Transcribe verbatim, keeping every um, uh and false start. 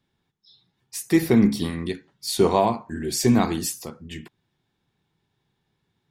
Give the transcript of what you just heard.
Stephen King sera le scénariste du